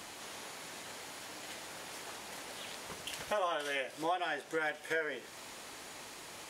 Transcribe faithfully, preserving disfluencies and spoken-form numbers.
Hello there, my name's Brad Perry.